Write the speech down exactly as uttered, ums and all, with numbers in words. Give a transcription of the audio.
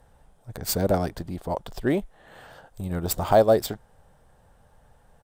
Like I said, I like to default to three. You notice the highlights are